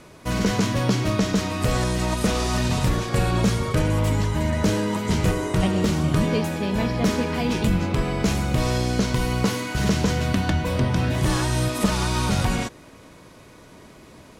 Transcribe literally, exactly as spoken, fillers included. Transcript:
안녕하세요. 테스트엠알 삼 팔입니다.